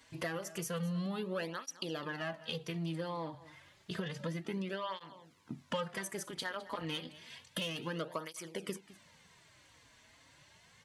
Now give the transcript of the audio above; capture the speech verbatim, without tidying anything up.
invitados que son muy buenos y la verdad he tenido, híjoles, pues he tenido podcast que he escuchado con él, que bueno, con decirte que